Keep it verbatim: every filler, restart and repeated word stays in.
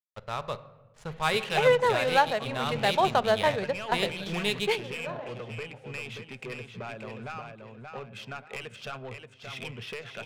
Martabak, safai Every time I laugh at me, which is like most of the time we just laugh at me. עוד הרבה לפני שתיק אלף בא אל העולם, עוד בשנת אלף תשע מאות תשעים ושש